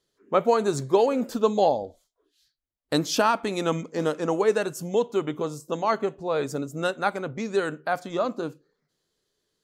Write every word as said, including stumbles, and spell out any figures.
My point is, going to the mall and shopping in a, in a, in a way that it's mutter because it's the marketplace and it's not, not going to be there after Yontif,